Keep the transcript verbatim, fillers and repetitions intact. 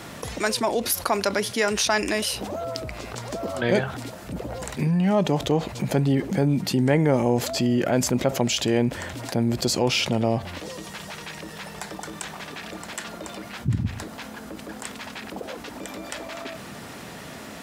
manchmal Obst kommt, aber hier anscheinend nicht. Nee. Äh, ja, doch, doch. Wenn die, wenn die Menge auf die einzelnen Plattformen stehen, dann wird das auch schneller.